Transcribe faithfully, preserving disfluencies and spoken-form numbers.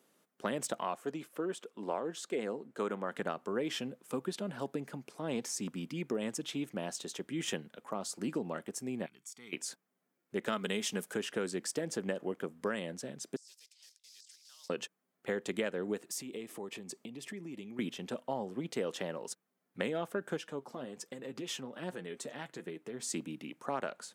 plans to offer the first large-scale go-to-market operation focused on helping compliant C B D brands achieve mass distribution across legal markets in the United States. The combination of KushCo's extensive network of brands and specific hemp industry knowledge, paired together with C A Fortune's industry-leading reach into all retail channels, may offer KushCo clients an additional avenue to activate their C B D products.